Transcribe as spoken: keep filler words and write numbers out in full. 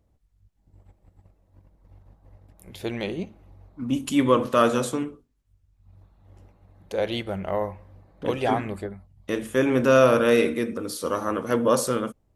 الفيلم ايه؟ بي كيبر بتاع جاسون. تقريبا اه. قولي عنه الفيلم كده. الفيلم ده رايق جدا الصراحة، أنا بحب أصلا